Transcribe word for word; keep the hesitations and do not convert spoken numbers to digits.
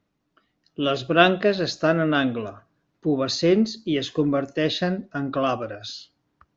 Les branques estan en angle, pubescents i es converteixen en glabres.